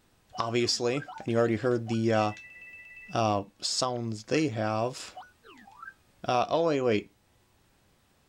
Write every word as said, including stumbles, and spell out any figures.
obviously, and you already heard the uh, uh, sounds they have. Uh, oh, wait, wait.